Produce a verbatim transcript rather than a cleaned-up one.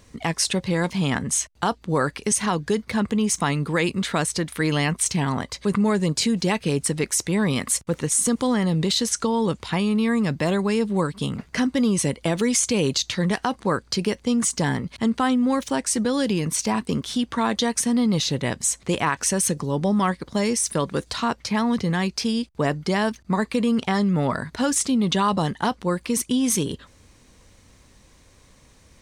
extra pair of hands. Upwork is how good companies find great and trusted freelance talent. With more than two decades of experience, with the simple and ambitious goal of pioneering a better way of working, companies at every stage turn to Upwork to get things done and find more flexibility in staffing key projects and initiatives. They access a global marketplace filled with top talent in I T, web dev, marketing, and more. Posting a job on Upwork is easy.